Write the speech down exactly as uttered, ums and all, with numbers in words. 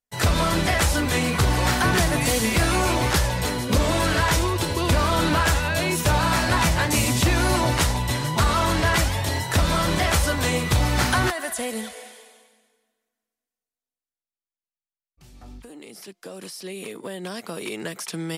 Come on, dance with me, I'm levitating you. Moonlight, you're my starlight. I need you all night. Come on, dance with me, I'm levitating. Who needs to go to sleep when I got you next to me?